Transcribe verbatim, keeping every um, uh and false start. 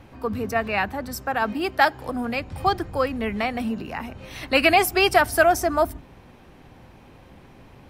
को भेजा गया था, जिस पर अभी तक उन्होंने खुद कोई निर्णय नहीं लिया है। लेकिन इस बीच अफसरों से मुफ्त